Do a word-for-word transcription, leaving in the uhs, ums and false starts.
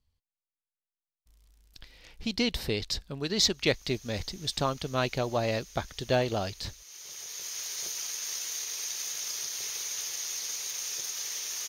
He did fit, and with this objective met, it was time to make our way out back to daylight.